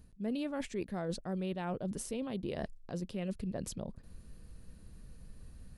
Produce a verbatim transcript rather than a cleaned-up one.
Many of our streetcars are made out of the same idea as a can of condensed milk.